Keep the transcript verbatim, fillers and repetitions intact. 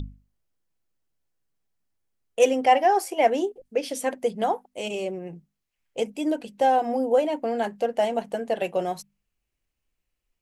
El encargado sí la vi, Bellas Artes no. Em, entiendo que estaba muy buena con un actor también bastante reconocido.